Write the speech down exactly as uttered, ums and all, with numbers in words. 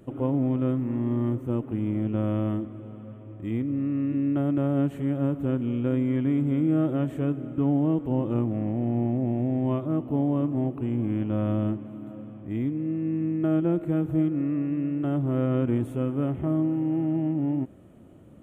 قولا ثقيلا إن ناشئة الليل هي أشد وطئا وأقوم قيلا إن لك في النهار سبحا